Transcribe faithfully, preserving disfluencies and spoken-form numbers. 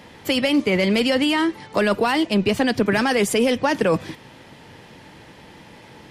y veinte del mediodía, con lo cual empieza nuestro programa del seis al cuatro.